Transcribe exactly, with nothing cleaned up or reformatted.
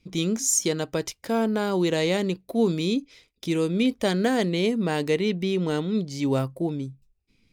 Paintings yanapatikana wilayani Kumi, kilomita nane magharibi mwa mji wa Kumi.